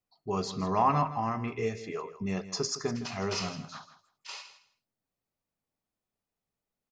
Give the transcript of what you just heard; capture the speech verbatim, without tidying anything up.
was Marana Army Airfield near Tucson, Arizona.